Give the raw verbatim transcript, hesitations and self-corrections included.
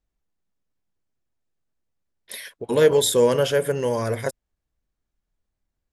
والله بص، هو انا شايف انه على حسب